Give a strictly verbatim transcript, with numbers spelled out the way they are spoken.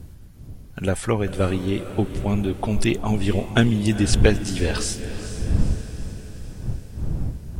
La flore est variée au point de compter environ un millier d'espèces diverses.